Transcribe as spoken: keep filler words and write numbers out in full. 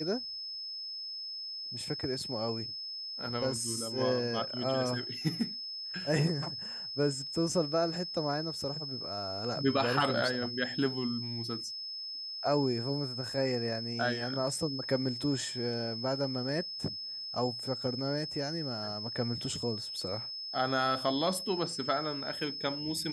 كده. مش فاكر اسمه قوي. انا برضه لا بس ما اه, بعتمدش آه. اسامي. ايوه. بس بتوصل بقى لحتة معينة بصراحة، بيبقى لا بيبقى بيبقى حرق، رخم ايوه بصراحة. بيحلبوا المسلسل. قوي فوق ما تتخيل يعني. ايوه. انا اصلا ما كملتوش آه، بعد ما مات، او افتكرناه مات يعني. ما ما كملتوش خالص بصراحة. انا خلصته بس فعلا اخر كام موسم